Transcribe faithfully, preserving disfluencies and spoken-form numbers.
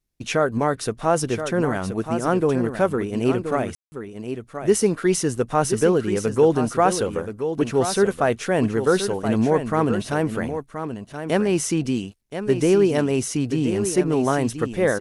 The chart marks a positive turnaround with the ongoing recovery in A D A price. This increases the possibility of a golden crossover, which will certify trend reversal in a more prominent timeframe. M A C D. The daily M A C D and signal lines prepare